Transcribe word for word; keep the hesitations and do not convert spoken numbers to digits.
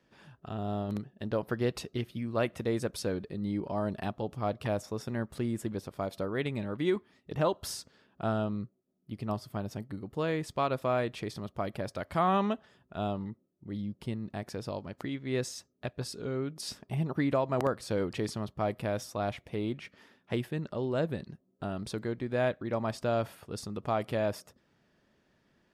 Um, and don't forget, if you like today's episode and you are an Apple Podcast listener, please leave us a five-star rating and a review. It helps. Um, you can also find us on Google Play, Spotify, chase thomas podcast dot com, um, where you can access all of my previous episodes and read all my work. So Chase Thomas Podcast slash page hyphen eleven. Um, so go do that, read all my stuff, listen to the podcast.